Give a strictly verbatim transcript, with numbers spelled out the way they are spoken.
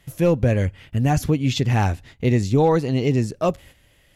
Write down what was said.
Feel better, and that's what you should have. It is yours, and it is up